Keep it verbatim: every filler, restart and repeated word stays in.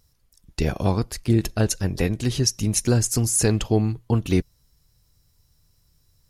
Der Ort gilt als ein ländliches Dienstleistungszentrum und lebt